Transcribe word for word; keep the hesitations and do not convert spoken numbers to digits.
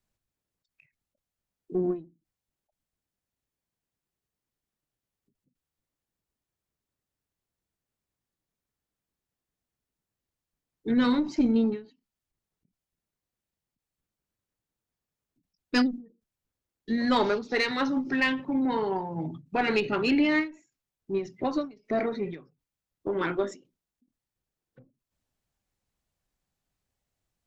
Uy, no, sin niños. Me- no, me gustaría más un plan como, bueno, mi familia es mi esposo, mis perros y yo, como algo así.